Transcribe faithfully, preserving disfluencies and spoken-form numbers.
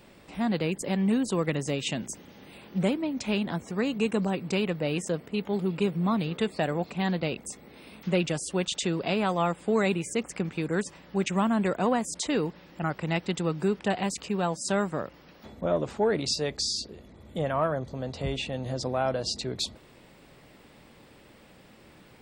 candidates and news organizations. They maintain a three gigabyte database of people who give money to federal candidates. They just switched to A L R four eighty-six computers, which run under O S two and are connected to a Gupta S Q L server. Well, the four eighty-six in our implementation has allowed us to explore